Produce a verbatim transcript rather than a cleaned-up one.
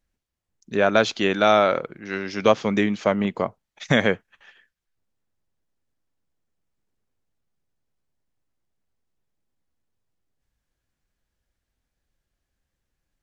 Et à l'âge qui est là, je, je dois fonder une famille, quoi.